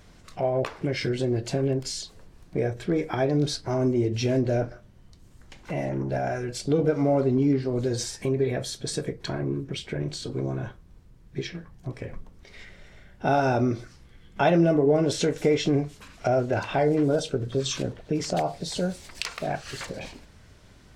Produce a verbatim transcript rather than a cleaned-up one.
all commissioners in attendance. We have three items on the agenda, and uh, it's a little bit more than usual. Does anybody have specific time restraints so we want to be sure? Okay. Um, item number one is certification of the hiring list for the position of police officer. That discussion.